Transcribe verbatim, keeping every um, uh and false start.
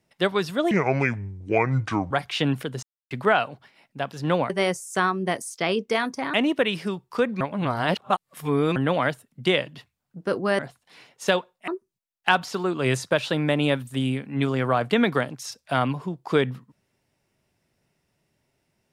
there was really only one direction for the city to grow. That was north. There's some that stayed downtown? Anybody who could move north did. But what? So absolutely, especially many of the newly arrived immigrants um, who could